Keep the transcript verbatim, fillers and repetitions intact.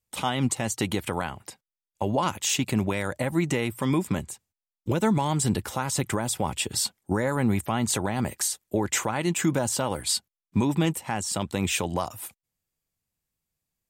time-tested gift around. A watch she can wear every day for movement. Whether mom's into classic dress watches, rare and refined ceramics, or tried-and-true bestsellers, Movement has something she'll love.